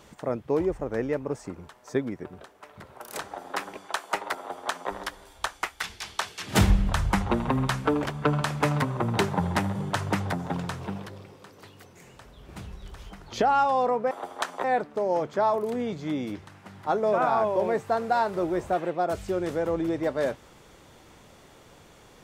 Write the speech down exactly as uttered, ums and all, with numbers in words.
Frantoio Fratelli Ambrosini. Seguitemi. Ciao Roberto, ciao Luigi. Allora, ciao. Come sta andando questa preparazione per Oliveti Aperti?